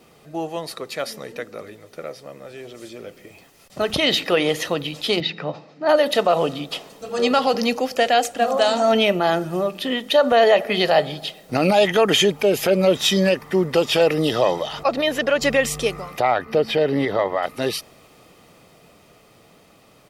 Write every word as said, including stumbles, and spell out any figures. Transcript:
Było wąsko, ciasno i tak dalej. No teraz mam nadzieję, że będzie lepiej. No ciężko jest chodzić, ciężko, no ale trzeba chodzić. No bo nie ma chodników teraz, prawda? No, no nie ma, no czy trzeba jakoś radzić. No najgorszy to jest ten odcinek tu do Czernichowa. Od Międzybrodzia Bielskiego. Tak, do Czernichowa. To jest